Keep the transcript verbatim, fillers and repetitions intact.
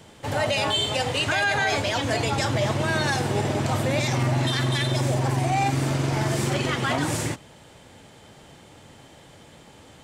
Thôi đi, dần đi đây cho mẹ mẹ ông đợi cho mẹ ông uống cà phê, ông ăn ăn cho uống cà phê. Đi ra quán không?